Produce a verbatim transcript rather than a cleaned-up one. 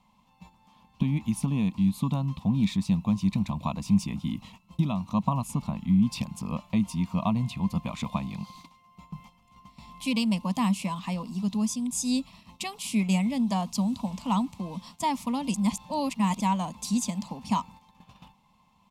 对于以色列与苏丹同意实现关系正常化的新协议，伊朗和巴勒斯坦予以谴责，埃及和阿联酋则表示欢迎。距离美国大选还有一个多星期，争取连任的总统特朗普在佛罗里达州参加了提前投票。